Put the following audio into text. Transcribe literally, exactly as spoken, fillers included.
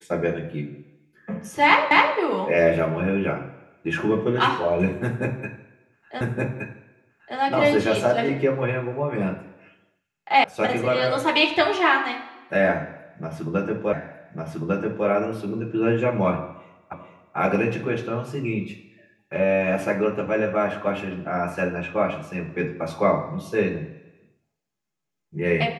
sabendo aqui. Sério? É, já morreu já. Desculpa pelo Ah, spoiler. eu, eu não Não, você já acredito. sabia que ia morrer em algum momento. É, Só que mas eu não agora, sabia que tão já, né? é, na segunda temporada, na segunda temporada, no segundo episódio já morre. A grande questão é o seguinte, é, essa garota vai levar as costas, a série nas costas, sem o Pedro Pascoal? Não sei, né? E É, aí?